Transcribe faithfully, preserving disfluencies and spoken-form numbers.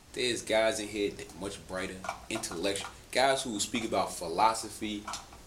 There's guys in here that much brighter, intellectual, guys who will speak about philosophy,